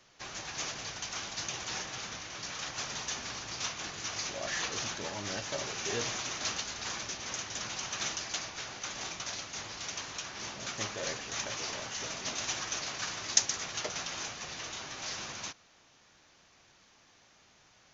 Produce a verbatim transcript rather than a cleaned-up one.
Wash doesn't go on there, I thought it did. I think that actually had the wash on it.